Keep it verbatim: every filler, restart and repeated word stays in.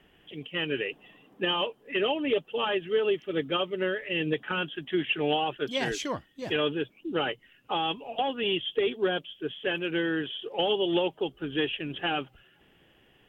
candidate. Now, it only applies really for the governor and the constitutional officers. Yeah, sure. Yeah. You know, this right. Um, all the state reps, the senators, all the local positions have